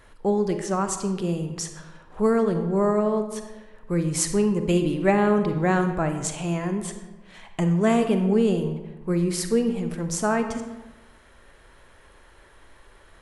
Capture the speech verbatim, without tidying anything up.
Old exhausting games, whirling worlds, where you swing the baby round and round by his hands, and leg and wing, where you swing him from side to